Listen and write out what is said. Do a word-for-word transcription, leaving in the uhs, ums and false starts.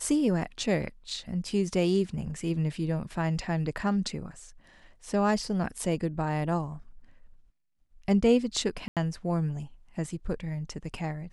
see you at church and Tuesday evenings, even if you don't find time to come to us, so I shall not say good-bye at all." And David shook hands warmly as he put her into the carriage.